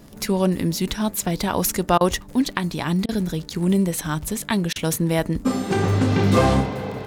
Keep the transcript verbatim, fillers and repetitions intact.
Touren im Südharz weiter ausgebaut und an die anderen Regionen des Harzes angeschlossen werden.